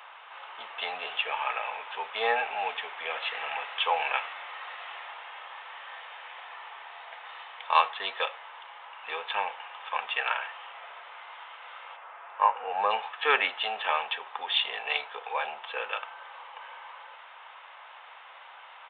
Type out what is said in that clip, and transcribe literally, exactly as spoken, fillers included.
一点点就好了。左边墨就不要写那么重了。好，这个流畅放进来。好，我们这里经常就不写那个弯折了。